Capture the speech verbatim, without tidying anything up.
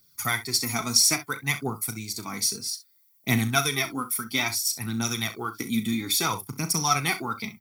practice to have a separate network for these devices and another network for guests and another network that you do yourself. But that's a lot of networking.